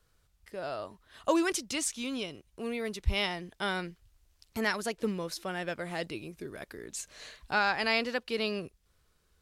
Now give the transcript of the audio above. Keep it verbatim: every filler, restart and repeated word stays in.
go? Oh, we went to Disc Union when we were in Japan. Um, and that was like the most fun I've ever had digging through records. Uh, and I ended up getting